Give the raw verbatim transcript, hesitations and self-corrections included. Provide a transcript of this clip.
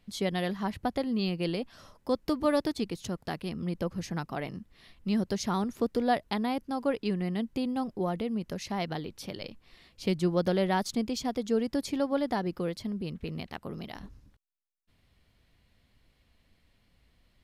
General হাসপাতালে নিয়ে গেলে কর্তব্যরত চিকিৎসক তাকে মৃত ঘোষণা করেন। নিহত শাওন ফতুল্লার এনায়েতনগর ইউনিয়নের তিন নং ওয়ার্ডের মৃত সাহেব আলীর ছেলে। সে যুবদলের রাজনীতির সাথে জড়িত ছিল বলে দাবি করেছেন বিএনপির নেতাকর্মীরা।